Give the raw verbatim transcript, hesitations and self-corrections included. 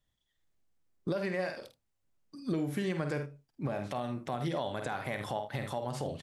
แล้วทีเนี้ยลูฟี่มันจะเหมือนตอนตอนที่ออกมาจากแฮนค็อกแฮนค็อกมาส่ง